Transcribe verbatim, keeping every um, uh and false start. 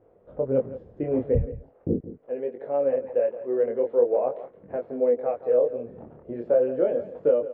pumping up ceiling fan, and I made the comment that we were going to go for a walk, have some morning cocktails, and he decided to join us. So